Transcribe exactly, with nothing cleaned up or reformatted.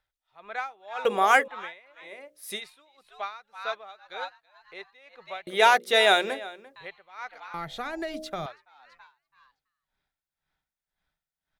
हमरा वॉलमार्ट में शिशु उत्पाद सबहक एतेक बढ़िया चयन भेटबाक आशा नहि छल।